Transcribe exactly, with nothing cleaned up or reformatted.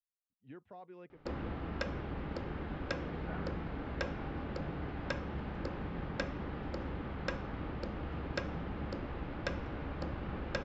You're probably like a